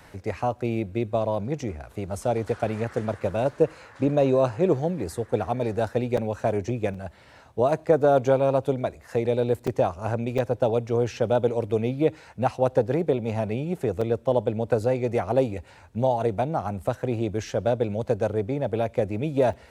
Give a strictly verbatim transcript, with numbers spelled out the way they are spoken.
الالتحاق ببرامجها في مسار تقنيات المركبات بما يؤهلهم لسوق العمل داخليا وخارجيا. وأكد جلالة الملك خلال الافتتاح أهمية توجه الشباب الأردني نحو التدريب المهني في ظل الطلب المتزايد عليه، معربا عن فخره بالشباب المتدربين بالأكاديمية